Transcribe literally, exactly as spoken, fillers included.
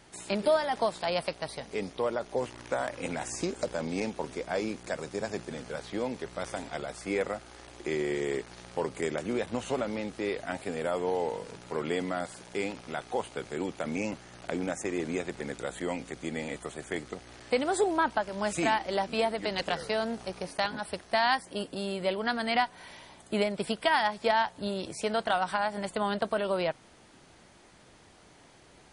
¿En toda la costa hay afectación? En toda la costa, en la sierra también, porque hay carreteras de penetración que pasan a la sierra, eh, porque las lluvias no solamente han generado problemas en la costa del Perú, también hay una serie de vías de penetración que tienen estos efectos. Tenemos un mapa que muestra sí, las vías de penetración que están afectadas y, y de alguna manera identificadas ya y siendo trabajadas en este momento por el gobierno.